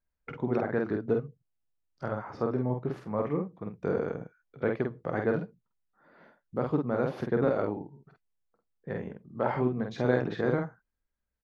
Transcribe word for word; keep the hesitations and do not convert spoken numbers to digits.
ركوب العجل جدا. انا حصل لي موقف في مره، كنت آه، راكب عجله، باخد ملف كده او يعني بحود من شارع لشارع.